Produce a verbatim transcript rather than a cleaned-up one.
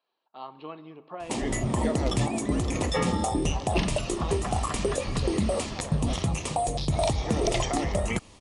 I'm joining you to pray.